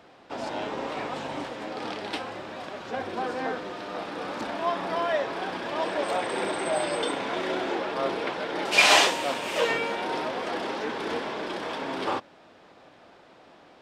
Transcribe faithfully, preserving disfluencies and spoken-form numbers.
Check partner. Come on, Brian.